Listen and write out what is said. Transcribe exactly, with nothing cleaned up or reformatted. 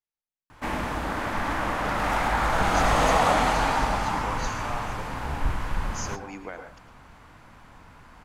So we wept.